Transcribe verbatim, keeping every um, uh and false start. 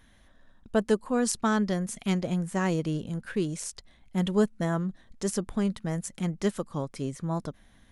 But the correspondence and anxiety increased, and with them disappointments and difficulties multiplied.